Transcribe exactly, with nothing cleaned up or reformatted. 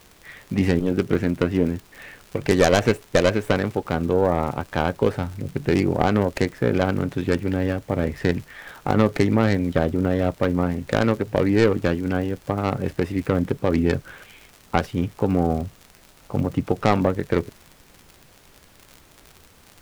diseños de presentaciones, porque ya las es- ya las están enfocando a, a cada cosa, lo que te digo, ah no, que Excel, ah no, entonces ya hay una I A para Excel, ah no, que imagen, ya hay una I A para imagen, que ah no, que para video, ya hay una I A pa- específicamente para video, así como, como tipo Canva, que creo